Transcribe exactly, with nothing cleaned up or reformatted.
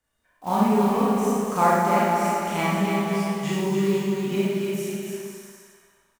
Audiobooks, card decks, canyons, jewelry, gifts.